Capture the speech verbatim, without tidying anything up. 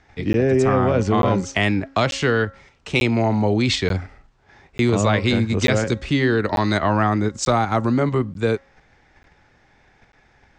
Yeah, at the time. yeah, it was. It um, was. And Usher came on Moesha. He was oh, like okay. he guest right. appeared on the around it. So I, I remember that